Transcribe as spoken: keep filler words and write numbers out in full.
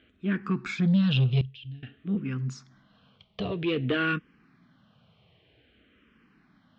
jako przymierze wieczne, mówiąc: Tobie dam